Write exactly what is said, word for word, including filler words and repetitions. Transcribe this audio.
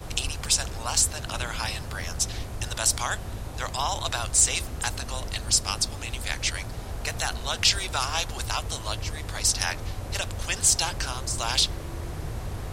eighty percent less than other high-end brands. And the best part? They're all about safe, ethical, and responsible manufacturing. Get that luxury vibe without the luxury price tag. Hit up quince.com slash